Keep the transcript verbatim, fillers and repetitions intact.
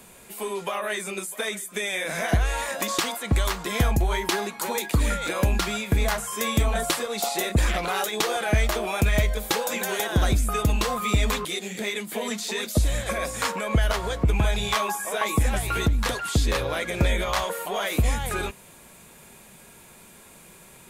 Food by raising the stakes then. These streets that go down, boy, really quick. Don't be V I C on that silly shit. I'm Hollywood, I ain't the one to act the fully with. Life's still a movie and we getting paid in fully chips. No matter what the money on sight, I spit dope shit like a nigga off white. To the